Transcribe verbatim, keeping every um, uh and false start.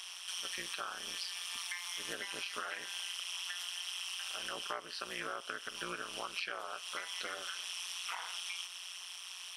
a few times to get it just right. I know probably some of you out there can do it in one shot, but uh,